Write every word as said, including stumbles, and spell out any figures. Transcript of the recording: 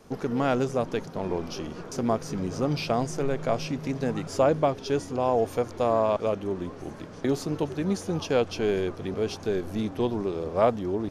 mai ales la tehnologii. Să maximizăm șansele ca și tinerii să aibă acces la oferta radioului public. Eu sunt optimist în ceea ce privește viitorul radioului.